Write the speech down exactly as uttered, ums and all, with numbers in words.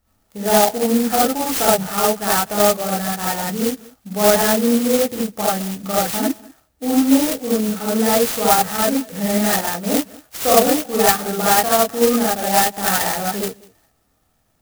र उनीहरूको प्रभाव प्राप्त गर्नका लागि बडालीले टिप्पणी गर्छन्। उनले उनीहरूलाई स्वाभाविक घृणा लाग्ने सबै कुराहरूबाट पूर्णतया टाढा रहे।